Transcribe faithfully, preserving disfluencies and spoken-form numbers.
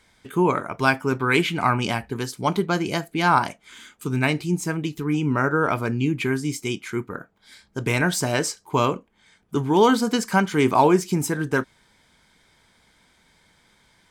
Shakur, a Black Liberation Army activist wanted by the F B I for the nineteen seventy-three murder of a New Jersey state trooper. The banner says, quote, "The rulers of this country have always considered their